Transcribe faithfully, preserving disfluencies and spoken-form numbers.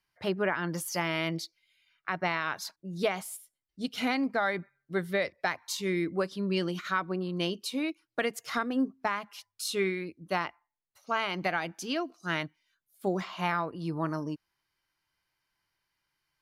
people to understand about, yes, you can go revert back to working really hard when you need to, but it's coming back to that plan, that ideal plan for how you want to live.